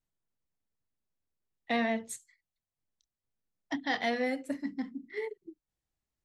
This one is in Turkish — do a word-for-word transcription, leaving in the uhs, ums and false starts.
Evet. Evet.